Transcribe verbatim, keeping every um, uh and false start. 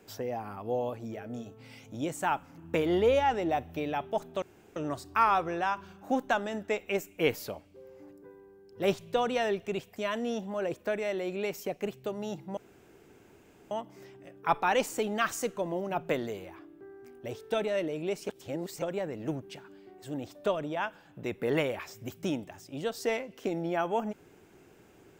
sea a vos y a mí. Y esa pelea de la que el apóstol nos habla justamente es eso. La historia del cristianismo, la historia de la iglesia, Cristo mismo, aparece y nace como una pelea. La historia de la iglesia es una historia de lucha, es una historia de peleas distintas. Y yo sé que ni a vos